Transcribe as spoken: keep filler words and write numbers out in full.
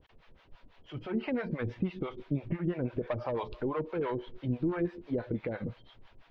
Sus orígenes mestizos incluyen antepasados europeos, hindúes y africanos.